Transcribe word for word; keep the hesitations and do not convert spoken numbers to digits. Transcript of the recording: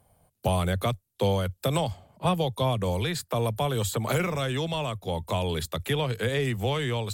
paan ja katsoo, että no, avokado on listalla paljon se, herra jumala, kun on kallista. Kilo ei voi olla,